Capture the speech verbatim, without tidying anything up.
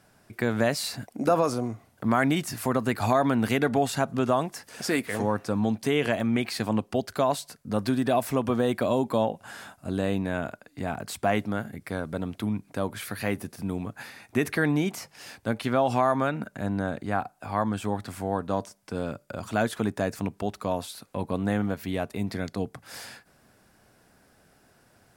Ik, uh, Wes. Dat was hem. Maar niet voordat ik Harmen Ridderbos heb bedankt. Zeker. Voor het uh, monteren en mixen van de podcast. Dat doet hij de afgelopen weken ook al. Alleen, uh, ja, het spijt me. Ik uh, ben hem toen telkens vergeten te noemen. Dit keer niet. Dankjewel, Harmen. En uh, ja, Harmen zorgt ervoor dat de uh, geluidskwaliteit van de podcast, ook al nemen we via het internet op,